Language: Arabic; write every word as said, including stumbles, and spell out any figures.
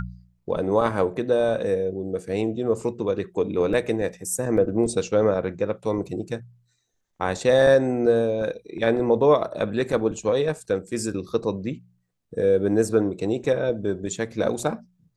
وانواعها وكده، آه، والمفاهيم دي المفروض تبقى للكل، ولكن هتحسها ملموسه شويه مع الرجاله بتوع الميكانيكا، عشان آه، يعني الموضوع ابليكابل شويه في تنفيذ الخطط دي آه، بالنسبه للميكانيكا ب- بشكل اوسع.